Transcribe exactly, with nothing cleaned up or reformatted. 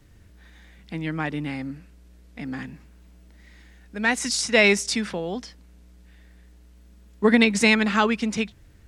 In your mighty name, amen. The message today is twofold. We're going to examine how we can take